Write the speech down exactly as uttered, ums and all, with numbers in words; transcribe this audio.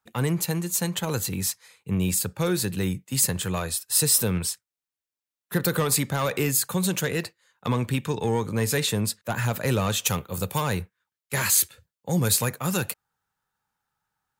unintended centralities in these supposedly decentralized systems. Cryptocurrency power is concentrated among people or organizations that have a large chunk of the pie. Gasp! Almost like other